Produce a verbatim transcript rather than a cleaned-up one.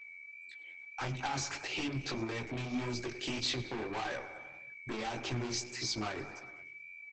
I asked him to let me use the kitchen for a while. The alchemist smiled.